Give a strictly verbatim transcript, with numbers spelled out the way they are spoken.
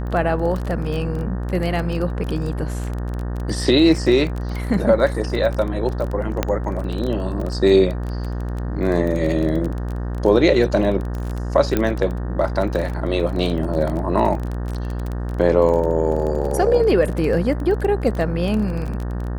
para vos también tener amigos pequeñitos. Sí, sí, la verdad que sí, hasta me gusta, por ejemplo, jugar con los niños, así, eh, podría yo tener fácilmente bastantes amigos niños, digamos, ¿no? Pero... son bien divertidos, yo, yo creo que también